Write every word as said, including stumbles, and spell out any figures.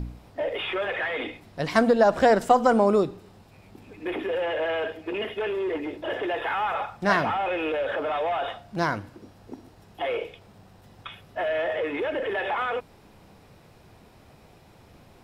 شلونك عيني؟ الحمد لله بخير، تفضل مولود. بس بالنسبه للاسعار، نعم، اسعار الخضروات، نعم، اي زياده الاسعار